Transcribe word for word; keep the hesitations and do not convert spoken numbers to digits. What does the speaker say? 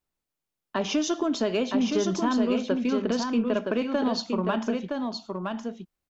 Això s'aconsegueix mitjançant l'ús de filtres que interpreten els formats de fitxers.